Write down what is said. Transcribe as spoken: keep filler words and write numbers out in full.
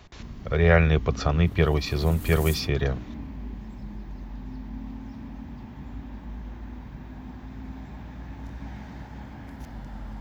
Реальные пацаны, первый сезон, первая серия.